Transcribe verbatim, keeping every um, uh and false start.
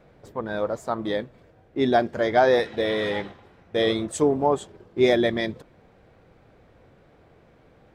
exponedoras también, y la entrega de, de, de insumos y elementos